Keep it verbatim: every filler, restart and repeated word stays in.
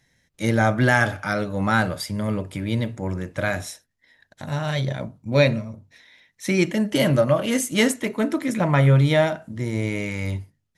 el hablar algo malo, sino lo que viene por detrás. Ah, ya, bueno. Sí, te entiendo, ¿no? Y es, y es, te cuento que es la mayoría de